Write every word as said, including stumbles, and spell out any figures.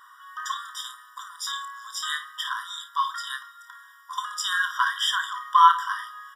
中庭共计五间，产一包间，空间海上有八台，